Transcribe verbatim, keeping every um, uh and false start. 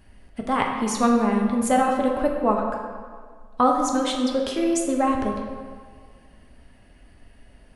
At that, he swung round and set off at a quick walk. All his motions were curiously rapid.